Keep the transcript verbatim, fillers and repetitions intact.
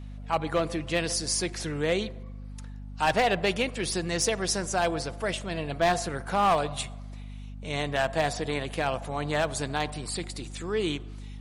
I'll be going through Genesis six through eight. I've had a big interest in this ever since I was a freshman in Ambassador College in uh, Pasadena, California. That was in nineteen sixty-three.